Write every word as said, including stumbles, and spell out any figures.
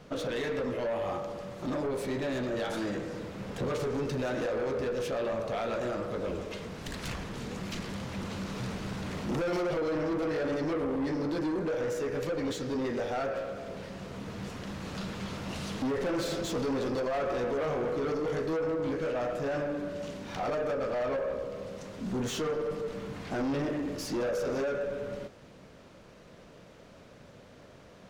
شرعية محوها أنا هو في دين يعني تبرت بنت لأن أودي إن شاء الله تعالى إنا نقدر إذا ما هو يمدني يعني يمر ويمدني ولا حيسك فرق الدنيا اللحاد يكن صدمة جدوات يدوره وكيله واحد دور نقول لك قاتها حالات دقالة برشة أمني سياسة